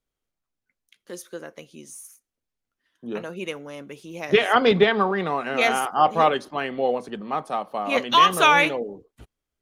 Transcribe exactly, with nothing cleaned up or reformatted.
Just because I think he's. Yeah. I know he didn't win, but he has. Yeah, I mean Dan Marino. And has, I, I'll probably he, explain more once I get to my top five. Has, I mean, Dan oh, I'm sorry. Marino.